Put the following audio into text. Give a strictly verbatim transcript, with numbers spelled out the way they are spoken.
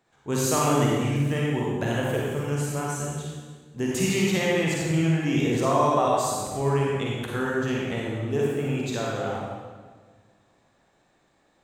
with someone that you think will benefit from this message. The Teaching Champions community is all about supporting, encouraging, and lifting each other up.